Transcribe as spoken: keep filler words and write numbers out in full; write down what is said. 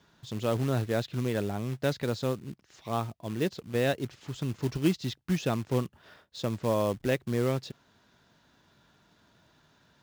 som så er et hundrede og halvfjerds kilometer lange, der skal der så fra om lidt være et sådan futuristisk bysamfund, som får Black Mirror til